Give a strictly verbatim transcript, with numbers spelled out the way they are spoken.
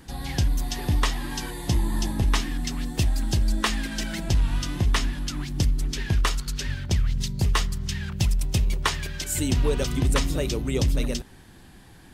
See, what if you was a player, real player?